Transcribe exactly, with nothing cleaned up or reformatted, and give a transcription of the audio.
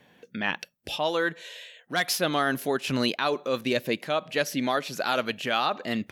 Matt Pollard. Wrexham are unfortunately out of the F A Cup. Jesse Marsch is out of a job, and